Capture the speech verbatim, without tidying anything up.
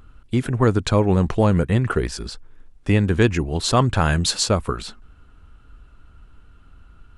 Even where the total employment increases, the individual sometimes suffers.